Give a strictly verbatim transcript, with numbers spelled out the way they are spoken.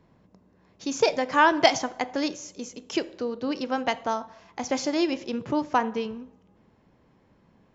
He said the current batch of athletes is equipped to do even better especially with improved funding